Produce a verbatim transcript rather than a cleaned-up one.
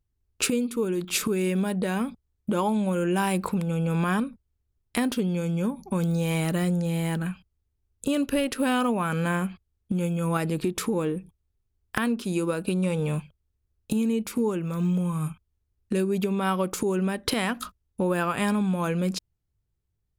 Cwiny twol ocwe mada dok ongolo laa i kom nyonyo man ento nyonyo onyere anyera. In pe itwero wana nyonyo wajo ki twol. An kiyuba ki nyonyo. In i twol mamua. Lewic omako twol matek oweko en omol me